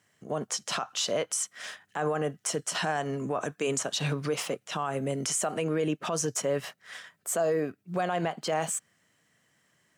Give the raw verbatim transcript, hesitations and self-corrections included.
want to touch it. I wanted to turn what had been such a horrific time into something really positive. So when I met Jess,